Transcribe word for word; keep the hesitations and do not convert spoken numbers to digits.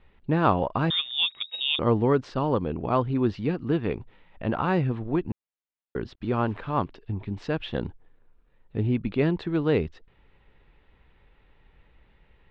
Now I our Lord Solomon while he was yet living, and I have witnessed beyond compt and conception. And he began to relate.